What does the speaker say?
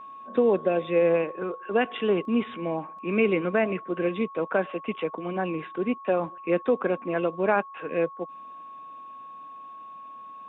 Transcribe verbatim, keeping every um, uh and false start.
To, da že več let nismo imeli nobenih podražitev, kar se tiče komunalnih storitev, je tokratni elaborat po